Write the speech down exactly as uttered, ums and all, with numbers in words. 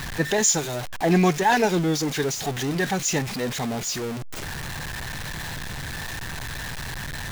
eine bessere, eine modernere Lösung für das Problem der Patienteninformation.